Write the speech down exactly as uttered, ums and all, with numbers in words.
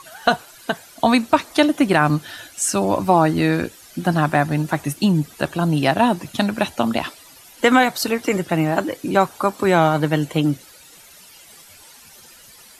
Om vi backar lite grann så var ju den här bebisen faktiskt inte planerad. Kan du berätta om det? Den var absolut inte planerad. Jakob och jag hade väl tänkt